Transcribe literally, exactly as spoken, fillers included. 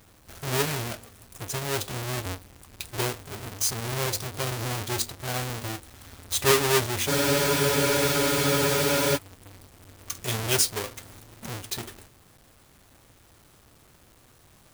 reading it. It's interesting reading. But some interesting things on just applying the straight razor sharp in this book in particular.